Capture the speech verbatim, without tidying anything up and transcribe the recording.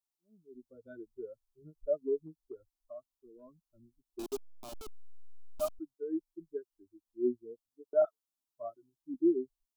And modify that address. We must have local stress caused for a long time as a state of power. Suffered various conjectures as the result of the battle fought in a few days